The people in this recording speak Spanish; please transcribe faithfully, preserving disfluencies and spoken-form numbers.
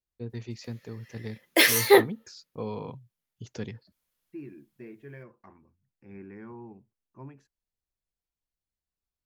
¿De ficción te gusta leer? ¿Lees cómics o historias? Sí, de hecho leo ambos. Eh, leo cómics